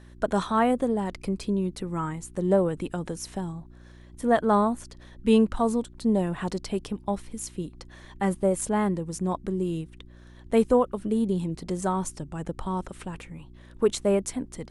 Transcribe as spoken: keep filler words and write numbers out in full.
but the higher the lad continued to rise, the lower the others fell, till at last, being puzzled to know how to take him off his feet, as their slander was not believed, they thought of leading him to disaster by the path of flattery, which they attempted,